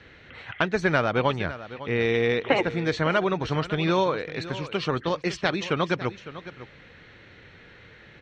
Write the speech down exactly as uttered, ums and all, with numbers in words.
Antes de nada, Begoña, eh, sí. este fin de semana, bueno, pues hemos tenido este susto y sobre todo este aviso, ¿no? Que